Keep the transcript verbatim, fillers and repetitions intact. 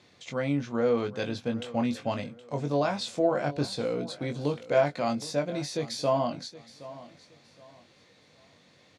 Strange Road that has been twenty twenty. Over the last four episodes, we've looked back on seventy-six songs